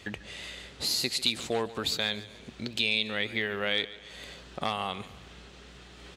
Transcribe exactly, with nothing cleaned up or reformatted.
sixty-four percent gain right here, right? Um,